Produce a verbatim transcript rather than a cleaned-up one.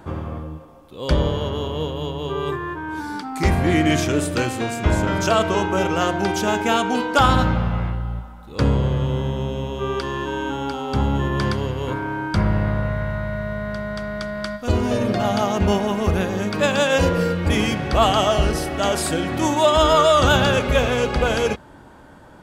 Chi finisce stesso si è selciato per la buccia che ha buttato. Per l'amore che ti basta se il tuo è che per